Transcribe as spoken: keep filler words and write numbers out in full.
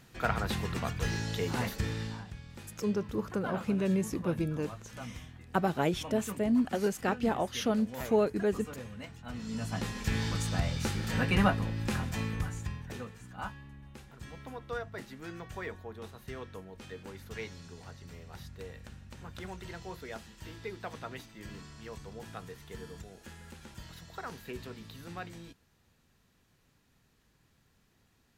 から話し言葉という経緯です。Und dadurch dann auch Hindernisse überwindet. Aber reicht das denn? Also es gab ja auch schon vor über siebzig Jahren. もともとやっぱり自分の声を向上させようと思ってボイストレーニングを始めまして、まあ、基本的なコースをやっていて歌も試してみようと思ったんですけれども、そこからの成長に行き詰まり